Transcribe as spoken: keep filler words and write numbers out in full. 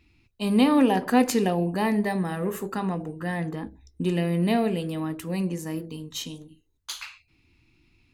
Eneo la kati la Uganda maarufu kama Buganda ndilo eneo lenye watu wengi zaidi nchini.